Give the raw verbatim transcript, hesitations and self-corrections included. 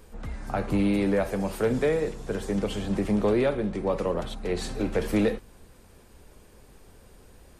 Aquí le hacemos frente trescientos sesenta y cinco días, veinticuatro horas. Es el perfil